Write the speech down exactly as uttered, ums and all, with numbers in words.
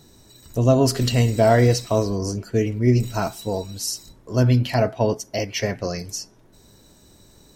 The levels contain various puzzles including moving platforms, lemming catapults and trampolines.